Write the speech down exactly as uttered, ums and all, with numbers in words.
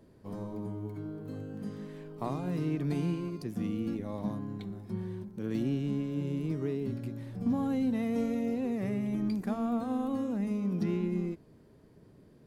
I'd meet thee on the lee rig, mine